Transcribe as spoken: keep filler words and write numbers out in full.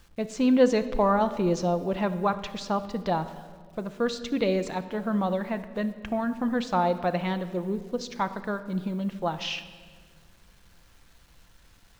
It seemed as if poor Althesa would have wept herself to death, for the first two days after her mother had been torn from her side by the hand of the ruthless trafficker in human flesh.